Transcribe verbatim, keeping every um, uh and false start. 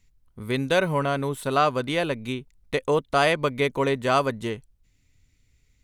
ਵਿੰਦਰ ਹੋਣਾ ਨੂੰ ਸਲਾਹ ਵਧੀਆ ਲੱਗੀ ਤੇ ਉਹ ਤਾਏ ਬੱਗੇ ਕੋਲੇ ਜਾ ਵੱਜੇ.